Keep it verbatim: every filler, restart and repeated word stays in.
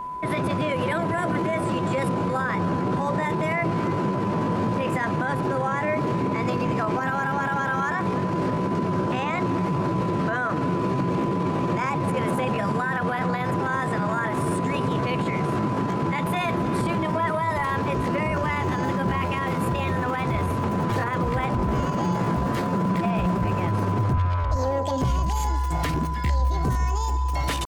that you do. You don't rub with this, you just blot. Hold that there, takes out most of the water, and then you can go wada wada wada wada wada, and boom. That's gonna save you a lot of wet lens cloths and a lot of streaky pictures. That's it. Shooting in wet weather. Um, it's very wet. I'm gonna go back out and stand in the wetness. So I have a wet day, I guess. You can have it.